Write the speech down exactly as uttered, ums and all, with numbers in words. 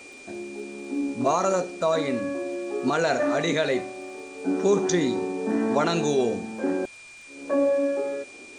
பாரதத்தாயின் மலர் அடிகளை போற்றி வணங்குவோம்.